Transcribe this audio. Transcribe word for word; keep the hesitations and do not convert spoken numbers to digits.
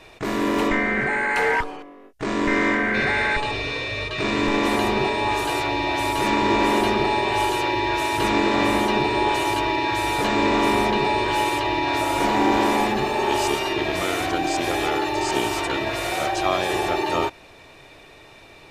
Emergency alert system. A child at the